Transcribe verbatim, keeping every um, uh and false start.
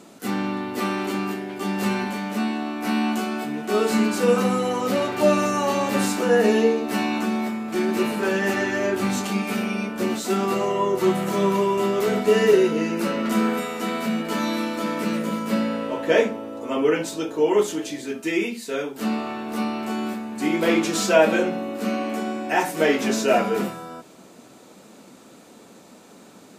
Because he turned upon a sleigh, and the fairies keep us over for a day. Okay, and then we're into the chorus, which is a D, so D major seven, F major seven,